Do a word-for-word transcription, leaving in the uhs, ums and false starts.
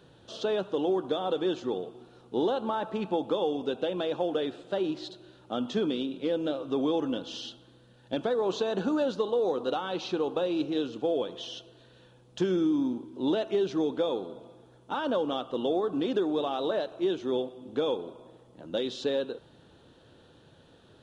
Saith the Lord God of Israel, let my people go, that they may hold a feast unto me in the wilderness. And Pharaoh said, who is the Lord, that I should obey his voice, to let Israel go? I know not the Lord, neither will I let Israel go. And they said,